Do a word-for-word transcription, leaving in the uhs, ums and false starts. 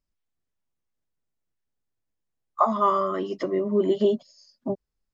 हाँ, ये तो मैं भूल ही गई।